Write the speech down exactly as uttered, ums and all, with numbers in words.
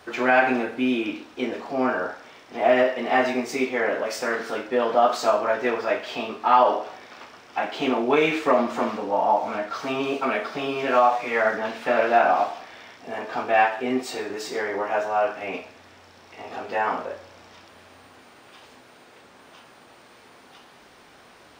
dragging a bead in the corner, and as, and as you can see here, it like started to like build up. So what I did was I came out, I came away from from the wall. I'm gonna clean, I'm gonna clean it off here, and then feather that off, and then come back into this area where it has a lot of paint, and come down with it.